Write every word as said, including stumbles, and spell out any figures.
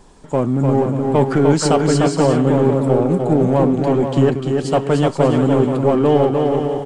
ก่อนมนุษย์ก็คือทรัพยากรมนุษย์ของกลุ่มตุรกีทรัพยากรมนุษย์ทั่วโลก